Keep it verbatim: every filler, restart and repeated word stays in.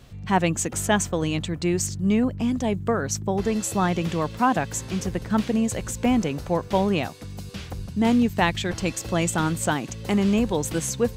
having successfully introduced new and diverse folding sliding door products into the company's expanding portfolio. Manufacture takes place on-site and enables the swift